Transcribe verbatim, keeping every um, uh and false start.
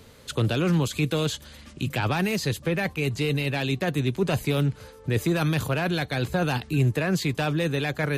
Contra los mosquitos, y Cabanes espera que Generalitat y Diputación decidan mejorar la calzada intransitable de la carretera